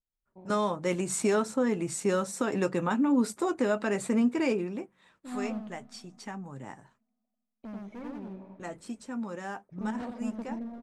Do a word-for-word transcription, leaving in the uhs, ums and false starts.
No, delicioso, delicioso. Y lo que más nos gustó, te va a parecer increíble, fue la Mm, chicha morada. ¿en serio? La chicha morada más rica